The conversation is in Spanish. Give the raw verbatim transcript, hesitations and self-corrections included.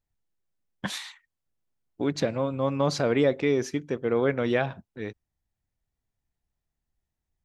Pucha, no, no, no sabría qué decirte, pero bueno, ya. eh,